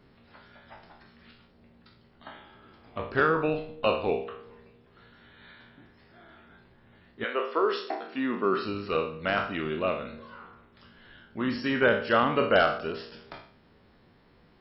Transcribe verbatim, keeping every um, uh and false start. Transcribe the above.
A parable of hope. In the first few verses of Matthew eleven, we see that John the Baptist